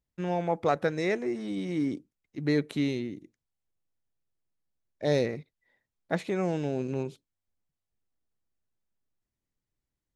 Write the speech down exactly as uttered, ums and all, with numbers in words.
numa omoplata nele e, e meio que. É. Acho que não, não, não-